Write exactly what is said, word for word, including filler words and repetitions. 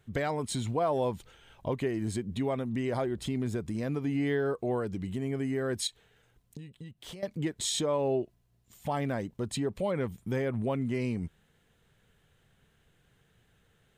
balance as well of, okay, is it? Do you want to be how your team is at the end of the year or at the beginning of the year? It's you, you can't get so finite. But to your point of they had one game.